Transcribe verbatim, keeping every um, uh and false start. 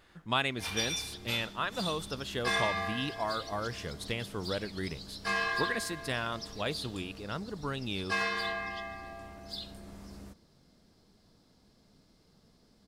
My name is Vince, and I'm the host of a show called The R R Show. It stands for Reddit Readings. We're going to sit down twice a week, and I'm going to bring you